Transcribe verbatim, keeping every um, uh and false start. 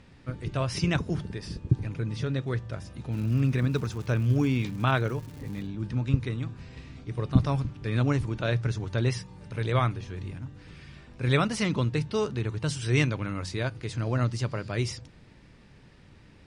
estaba sin ajustes en rendición de cuestas y con un incremento presupuestal muy magro en el último quinquenio, y por lo tanto estamos teniendo algunas dificultades presupuestales relevantes, yo diría, ¿no? Relevantes en el contexto de lo que está sucediendo con la universidad, que es una buena noticia para el país.